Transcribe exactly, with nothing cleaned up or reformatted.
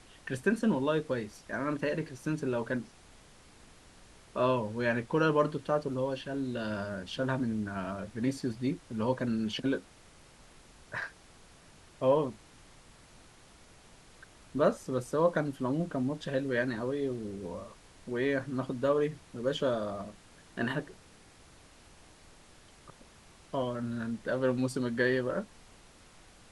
كريستنسن والله كويس يعني، انا متهيألي كريستنسن لو كان. اه ويعني الكرة برضو بتاعته اللي هو شال شالها من آه، فينيسيوس دي، اللي هو كان شال. اه بس بس هو كان في العموم كان ماتش حلو يعني قوي و... وايه احنا ناخد دوري يا باشا يعني حك... اه نتقابل الموسم الجاي بقى.